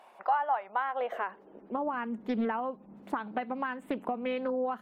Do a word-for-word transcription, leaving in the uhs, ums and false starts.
ก็อร่อยมากเลยค่ะเมื่อวานกินแล้วสั่งไปประมาณสิบกว่าเมนู